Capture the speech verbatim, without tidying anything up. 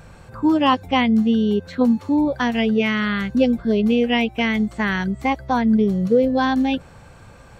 คู่รักกันดีชมพู่อารยายังเผยในรายการสามแซ่บตอนหนึ่งด้วยว่าไม่